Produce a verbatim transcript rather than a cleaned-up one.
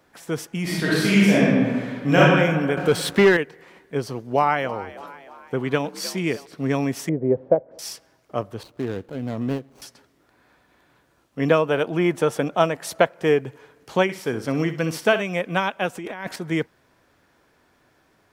This Easter season, knowing that the Spirit is wild, that we don't see it. We only see the effects of the Spirit in our midst. We know that it leads us in unexpected places, and we've been studying it not as the acts of the